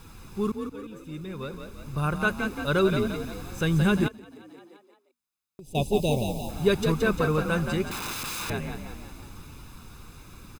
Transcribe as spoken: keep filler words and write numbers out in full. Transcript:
पूर्वेकडील सीमेवर भारतातील अरवली, सह्याद्री, सापुतारा या छोट्या पर्वतांचे